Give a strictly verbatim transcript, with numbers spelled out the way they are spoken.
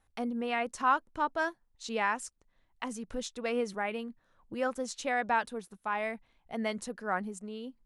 "And may I talk, Papa?" she asked, as he pushed away his writing, wheeled his chair about towards the fire, and then took her on his knee.